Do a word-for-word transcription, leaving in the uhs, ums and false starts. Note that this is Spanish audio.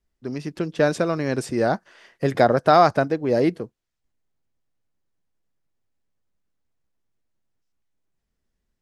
tú me hiciste un chance a la universidad, el carro estaba bastante cuidadito.